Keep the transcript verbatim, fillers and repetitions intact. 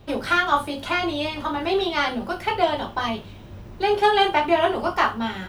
อยู่ข้างออฟฟิศแค่นี้เองพอมันไม่มีงานหนูก็แค่เดินออกไปเล่นเครื่องเล่นแป๊บเดียวแล้วหนูก็กลับมา